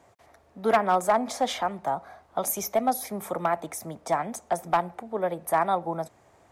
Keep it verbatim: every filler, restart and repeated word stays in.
Durant els anys seixanta, els sistemes informàtics mitjans es van popularitzar en algunes